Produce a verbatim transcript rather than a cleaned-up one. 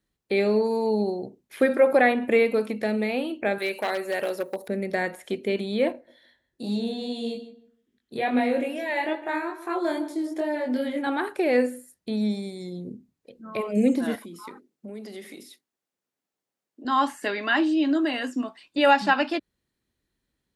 Eu fui procurar emprego aqui também para ver quais eram as oportunidades que teria e, e a maioria era para falantes da- do dinamarquês e é muito Nossa. difícil, muito difícil. Nossa, eu imagino mesmo. E eu achava que